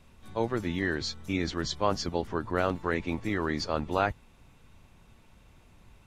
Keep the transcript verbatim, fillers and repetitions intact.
Over the years, he is responsible for groundbreaking theories on black